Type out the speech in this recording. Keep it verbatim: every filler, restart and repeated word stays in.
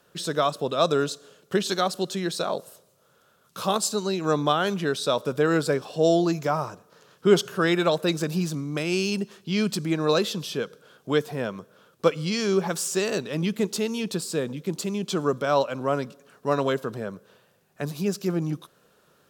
preach the gospel to others, preach the gospel to yourself. Constantly remind yourself that there is a holy God who has created all things, and he's made you to be in relationship with him. But you have sinned, and you continue to sin. You continue to rebel and run, run away from him. And he has given you